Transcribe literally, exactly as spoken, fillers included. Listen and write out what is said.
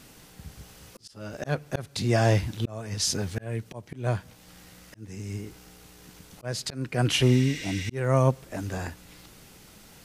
Uh, F D I law is uh, very popular in the Western country and Europe and the